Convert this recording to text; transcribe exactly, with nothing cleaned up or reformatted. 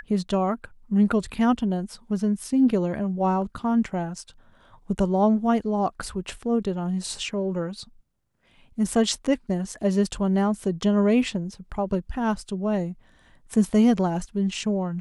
His dark, wrinkled countenance was in singular and wild contrast with the long white locks which floated on his shoulders, in such thickness as is to announce that generations had probably passed away since they had last been shorn.